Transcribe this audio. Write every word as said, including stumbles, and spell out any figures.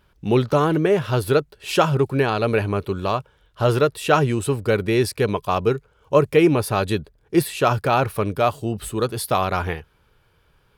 ملتان میں حضرت شاہ رکن عالم ؒ حضرت شاہ یوسف گردیز کے مقابر اور کئی مساجد اس شاہکار فن کا خوبصورت استعارہ ہیں۔